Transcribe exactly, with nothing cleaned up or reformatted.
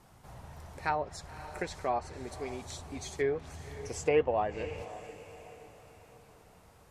pallets crisscross in between each each two to stabilize it.